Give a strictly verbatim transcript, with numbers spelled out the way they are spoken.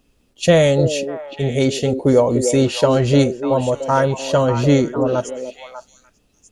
Change in Haitian Creole, you say changer. One more time, changer. One last time.